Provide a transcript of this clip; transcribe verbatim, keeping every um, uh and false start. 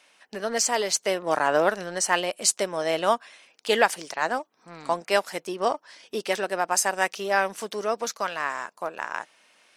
¿De dónde sale este borrador? ¿De dónde sale este modelo? ¿Quién lo ha filtrado? Mm. ¿Con qué objetivo? ¿Y qué es lo que va a pasar de aquí a un futuro pues con la, con la